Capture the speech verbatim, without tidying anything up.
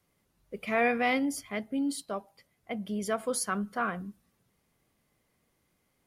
The caravans had been stopped at Giza for some time.